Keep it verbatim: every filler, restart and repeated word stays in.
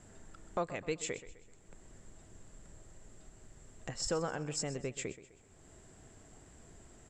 Okay, big tree. I still don't understand the big tree.